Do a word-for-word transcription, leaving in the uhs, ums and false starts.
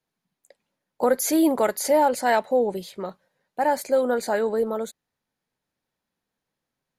Kord siin, kord seal sajab hoovihma, pärastlõunal sajuvõimalus